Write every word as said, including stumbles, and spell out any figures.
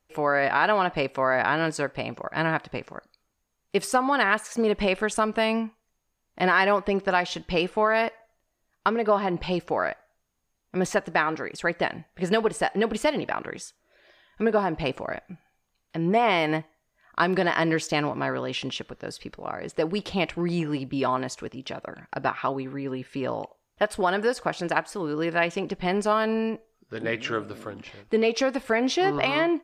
for it. I don't want to pay for it. I don't deserve paying for it. I don't have to pay for it. If someone asks me to pay for something and I don't think that I should pay for it, I'm going to go ahead and pay for it. I'm going to set the boundaries right then because nobody set, nobody set any boundaries. I'm going to go ahead and pay for it. And then I'm going to understand what my relationship with those people are, is that we can't really be honest with each other about how we really feel. That's one of those questions, absolutely, that I think depends on the nature of the friendship. The nature of the friendship mm-hmm. and